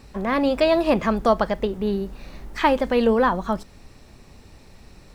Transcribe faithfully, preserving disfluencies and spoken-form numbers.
หน้านี้ก็ยังเห็นทำตัวปกติดีใครจะไปรู้ล่ะว่าเขา